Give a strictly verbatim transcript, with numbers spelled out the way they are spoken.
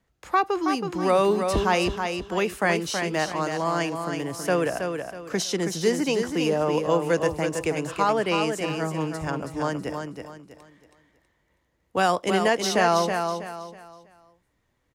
Probably, Probably bro-type bro boyfriend, boyfriend she met, she met online, online from Minnesota. Minnesota. Christian is Christian visiting, is visiting Cleo, Cleo over the Thanksgiving, Thanksgiving holidays, holidays in her hometown, hometown of London. London. Well, in, well, a, nutshell, in a nutshell,